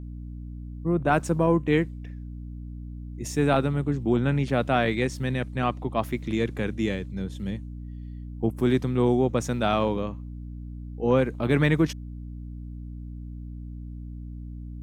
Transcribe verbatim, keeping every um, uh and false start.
Bro that's about it. इससे ज़्यादा मैं कुछ बोलना नहीं चाहता। आई गेस मैंने अपने आप को काफ़ी क्लियर कर दिया है इतने उसमें। होपफुली तुम लोगों को पसंद आया होगा, और अगर मैंने कुछ